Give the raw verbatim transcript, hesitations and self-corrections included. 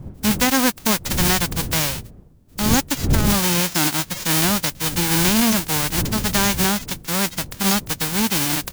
You better report to the medical bay. I'll let the trauma liaison officer know that you'll be remaining aboard until the diagnostic droids have come up with a reading and